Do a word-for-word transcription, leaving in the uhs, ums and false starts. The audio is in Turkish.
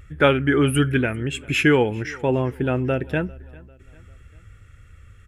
Tekrar bir özür dilenmiş, bir şey olmuş falan filan derken